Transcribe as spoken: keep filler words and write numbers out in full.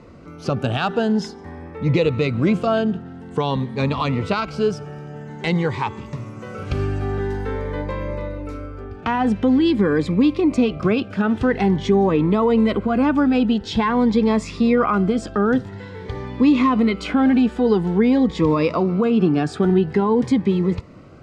something happens, you get a big refund from on your taxes, and you're happy. As believers, we can take great comfort and joy knowing that whatever may be challenging us here on this earth, we have an eternity full of real joy awaiting us when we go to be with